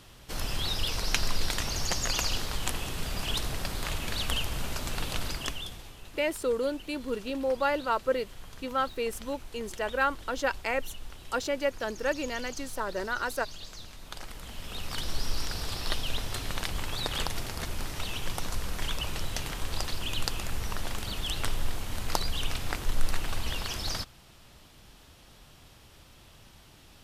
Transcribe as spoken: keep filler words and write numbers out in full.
तें सोडून तीं भुरगीं मोबायल वापरीत किंवा फेसबूक इंस्टाग्राम अशा एप्स अशें जे तंत्रगिन्यानाची साधनां आसा